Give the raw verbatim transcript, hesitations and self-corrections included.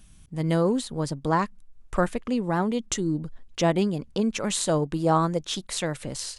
The nose was a black, perfectly rounded tube jutting an inch or so beyond the cheek surface.